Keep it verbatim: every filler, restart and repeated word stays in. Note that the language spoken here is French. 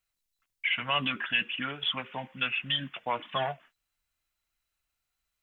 Chemin de Créppieux, soixante-neuf mille trois cents